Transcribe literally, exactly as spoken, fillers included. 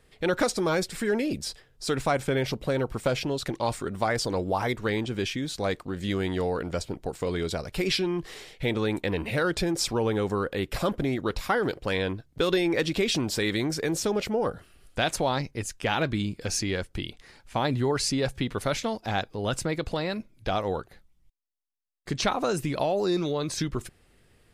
and are customized for your needs. Certified financial planner professionals can offer advice on a wide range of issues like reviewing your investment portfolio's allocation, handling an inheritance, rolling over a company retirement plan, building education savings, and so much more. That's why it's gotta be a C F P. Find your C F P professional at lets make a plan dot org. Ka'Chava is the all-in-one superfood.